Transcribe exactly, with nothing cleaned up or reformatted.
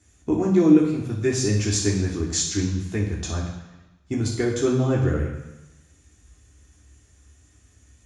But when you're looking for this interesting little extreme thinker type, you must go to a library.